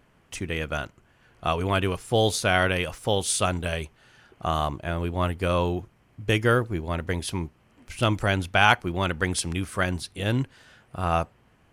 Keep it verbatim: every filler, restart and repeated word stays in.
two-day event. Uh, we want to do a full Saturday, a full Sunday, um, and we want to go bigger. We want to bring some some friends back. We want to bring some new friends in. Uh,